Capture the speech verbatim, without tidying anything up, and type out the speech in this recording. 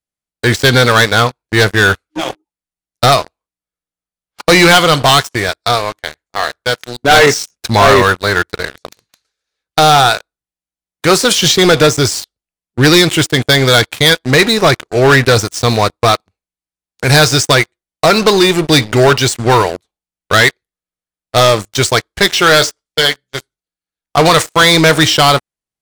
Are you sitting in it right now? Do you have your... No. Oh. Oh, you haven't unboxed it yet. Oh, okay. All right. That's, nice. that's tomorrow nice. or later today or something. Uh, Ghost of Tsushima does this really interesting thing that I can't... Maybe like Ori does it somewhat, but it has this like unbelievably gorgeous world, right? Of just like picturesque thing. I want to frame every shot of